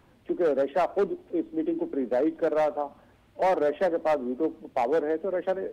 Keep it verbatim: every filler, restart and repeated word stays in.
क्योंकि रशिया खुद इस मीटिंग को प्रिजाइड कर रहा था और रशिया के पास वीटो पावर है, तो रशिया ने